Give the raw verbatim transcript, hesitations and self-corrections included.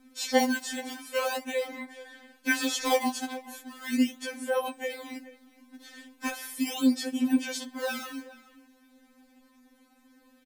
Struggle to developing, there's a struggle to free developing, that feeling to even just burn.